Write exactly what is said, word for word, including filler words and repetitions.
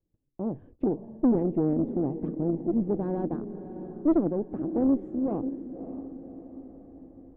哦，就毅然决然出来打官司，一直打打打。我晓得打官司哦，